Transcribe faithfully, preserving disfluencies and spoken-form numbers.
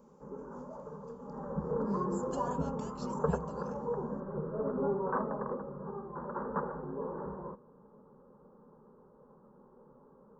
Здорово, как жизнь, братуха?